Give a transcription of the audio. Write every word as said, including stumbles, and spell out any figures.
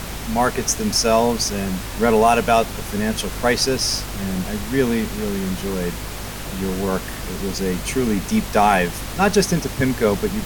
markets themselves and read a lot about the financial crisis, and I really, really enjoyed your work. It was a truly deep dive, not just into PIMCO, but you